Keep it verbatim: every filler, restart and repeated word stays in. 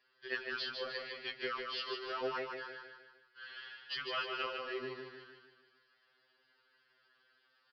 in this way it goes from knowing to unknowing.